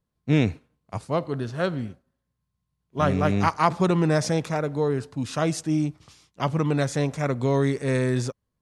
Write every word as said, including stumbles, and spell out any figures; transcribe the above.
Mm. I fuck with this heavy. Like, mm-hmm. like I, I put him in that same category as Pooh Shiesty. I put him in that same category as